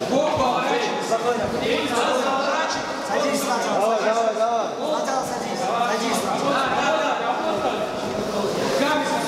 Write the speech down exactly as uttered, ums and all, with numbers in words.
Садись, давай, давай, давай. Садись, садись.